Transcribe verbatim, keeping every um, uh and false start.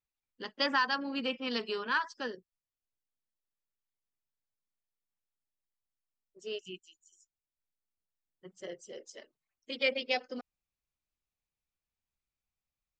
लगता है ज्यादा मूवी देखने लगे हो ना आजकल। जी जी जी जी। अच्छा अच्छा अच्छा। ठीक है ठीक है, अब तुम।